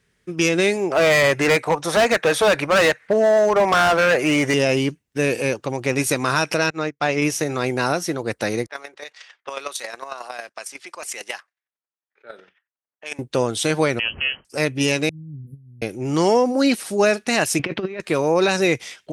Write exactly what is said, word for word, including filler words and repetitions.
Vienen eh, directo, tú sabes que todo eso de aquí para allá es puro mar y de ahí, de, eh, como que dice, más atrás no hay países, no hay nada, sino que está directamente todo el océano ah, Pacífico hacia allá. Claro. Entonces, bueno, eh, vienen eh, no muy fuertes, así que tú digas que olas de